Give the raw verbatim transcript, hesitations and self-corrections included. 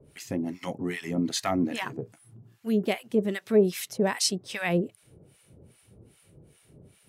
everything and not really understand any yeah. of it. We get given a brief to actually curate